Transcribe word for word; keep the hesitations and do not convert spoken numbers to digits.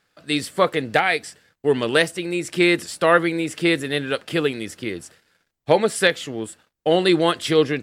these fucking dykes were molesting these kids, starving these kids, and ended up killing these kids. Homosexuals only want children